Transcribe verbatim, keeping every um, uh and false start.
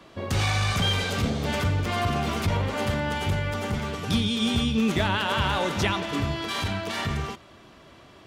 銀河をジャンプ